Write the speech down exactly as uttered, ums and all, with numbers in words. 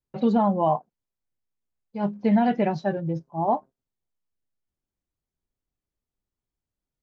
登山はやって慣れてらっしゃるんですか？